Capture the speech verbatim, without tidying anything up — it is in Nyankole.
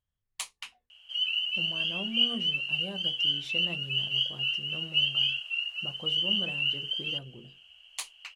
Omwana w'omwojo ari ahagati y'ishe na nyina bakwataine omu ngaro bakozire omu rangi erikwiragura.